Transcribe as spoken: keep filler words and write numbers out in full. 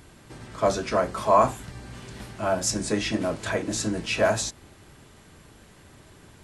cause a dry cough, uh, sensation of tightness in the chest,